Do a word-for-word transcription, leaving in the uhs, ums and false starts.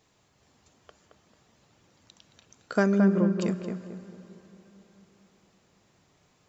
камень в руки